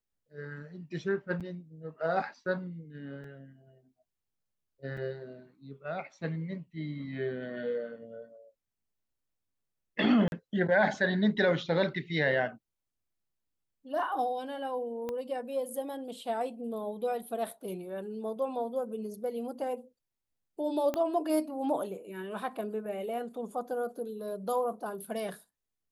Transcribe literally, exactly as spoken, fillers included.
آه، انت شايفه ان إنه يبقى احسن، آه، آه، يبقى احسن ان انت آه، يبقى احسن ان انت لو اشتغلت فيها يعني. لا، هو انا لو رجع بيا الزمن مش هعيد موضوع الفراخ تاني، لان الموضوع موضوع بالنسبه لي متعب، وموضوع مجهد ومقلق. يعني الواحد كان بيبقى قلقان طول فتره الدوره بتاع الفراخ.